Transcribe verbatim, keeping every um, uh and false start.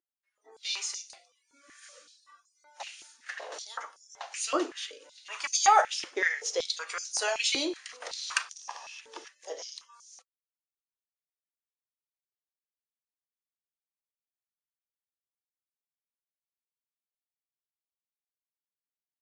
basic, portable sewing machine. It can be yours here at Stagecoach Road Sewing Machine.